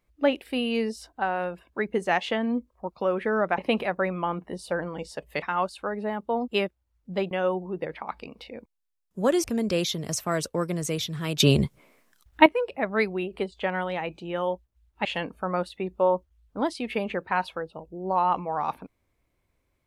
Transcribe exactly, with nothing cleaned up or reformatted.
late fees, of repossession, foreclosure, of I think every month is certainly sufficient. House, for example, if they know who they're talking to. What is recommendation as far as organization hygiene? I think every week is generally ideal for most people, unless you change your passwords a lot more often.